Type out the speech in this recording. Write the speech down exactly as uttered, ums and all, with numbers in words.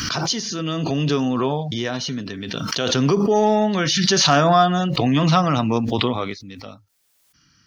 같이 쓰는 공정으로 이해하시면 됩니다. 자, 전극봉을 실제 사용하는 동영상을 한번 보도록 하겠습니다.